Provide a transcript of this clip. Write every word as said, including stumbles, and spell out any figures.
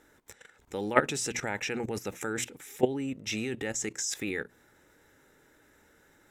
The largest attraction was the first fully geodesic sphere.